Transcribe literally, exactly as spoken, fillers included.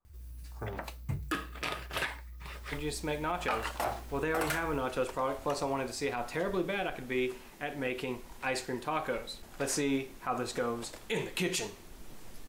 Hmm. Could you just make nachos? Well, they already have a nachos product, plus I wanted to see how terribly bad I could be at making ice cream tacos. Let's see how this goes in the kitchen.